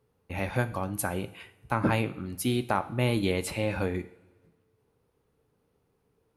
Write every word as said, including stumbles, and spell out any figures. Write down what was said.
你係香港仔，但係唔知搭咩野車去